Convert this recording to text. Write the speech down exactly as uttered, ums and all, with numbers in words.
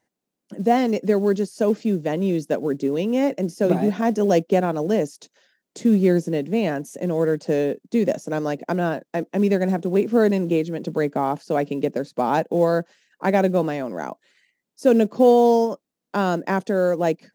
then there were just so few venues that were doing it. And so right. you had to like get on a list two years in advance in order to do this. And I'm like, I'm not, I'm, I'm either going to have to wait for an engagement to break off so I can get their spot, or I got to go my own route. So Nicole, um, after like